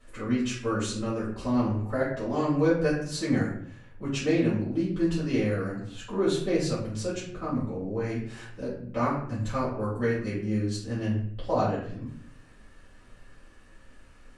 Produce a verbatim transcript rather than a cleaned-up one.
After each verse, another clown cracked a long whip at the singer, which made him leap into the air and screw his face up in such a comical way that Dot and Tot were greatly amused and applauded him.